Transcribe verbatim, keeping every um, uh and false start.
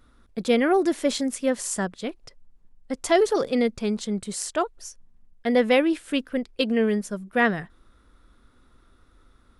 a general deficiency of subject, a total inattention to stops, and a very frequent ignorance of grammar.